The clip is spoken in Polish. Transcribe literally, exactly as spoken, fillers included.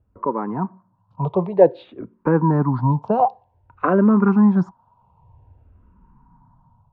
pakowania, no to widać pewne różnice, ale mam wrażenie, że